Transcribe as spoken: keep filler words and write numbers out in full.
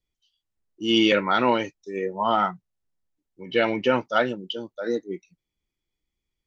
Y hermano, este, wow, mucha, mucha nostalgia, mucha nostalgia que, que